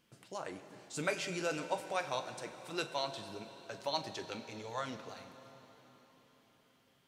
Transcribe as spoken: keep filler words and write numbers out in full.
play, so make sure you learn them off by heart and take full advantage of them, advantage of them in your own playing.